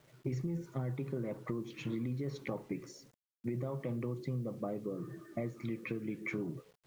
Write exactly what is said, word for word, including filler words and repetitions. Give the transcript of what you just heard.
Smith's article approached religious topics without endorsing the Bible as literally true.